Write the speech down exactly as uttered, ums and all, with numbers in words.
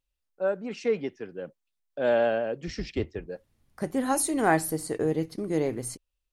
e, bir şey getirdi, e, düşüş getirdi. Kadir Has Üniversitesi öğretim görevlisi